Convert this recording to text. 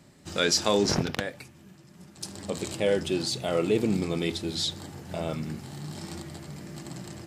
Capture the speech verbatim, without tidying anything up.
Those holes in the back of the carriages are eleven millimeters um,